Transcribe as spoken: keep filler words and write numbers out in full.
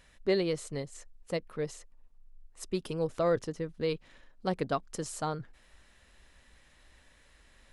"Biliousness," said Chris, speaking authoritatively, like a doctor's son.